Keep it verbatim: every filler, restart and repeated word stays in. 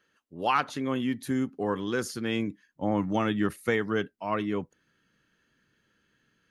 watching on YouTube or listening on one of your favorite audio